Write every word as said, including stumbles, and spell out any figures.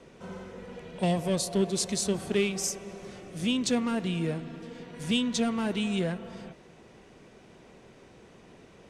Ó vós todos que sofreis, vinde a Maria, vinde a Maria,